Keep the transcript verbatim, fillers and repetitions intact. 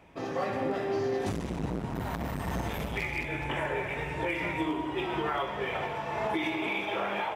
Ladies and gentlemen, ladies who, if you're out there, be easy right now.